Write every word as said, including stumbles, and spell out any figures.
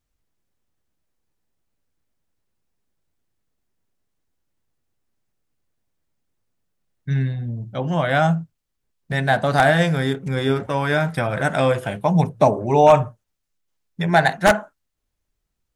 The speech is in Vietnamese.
Ừ, đúng rồi á, nên là tôi thấy người người yêu tôi á, trời đất ơi phải có một tủ luôn, nhưng mà lại rất